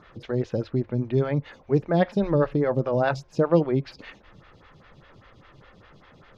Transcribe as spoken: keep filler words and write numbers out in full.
race as we've been doing with Max and Murphy over the last several weeks.